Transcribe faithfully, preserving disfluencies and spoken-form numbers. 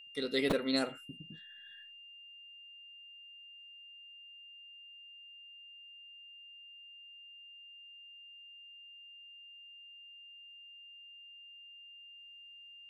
que lo tenés que terminar.